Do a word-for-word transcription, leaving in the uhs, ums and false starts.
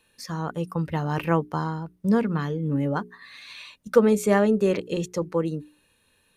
Sa eh, compraba ropa normal, nueva, y comencé a vender esto por Internet.